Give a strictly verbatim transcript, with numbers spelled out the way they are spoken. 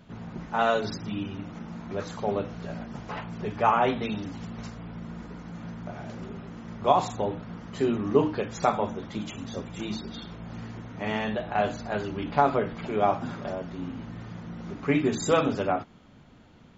as the, let's call it, uh, the guiding uh, gospel to look at some of the teachings of Jesus. And as as we covered throughout uh, the, the previous sermons that I've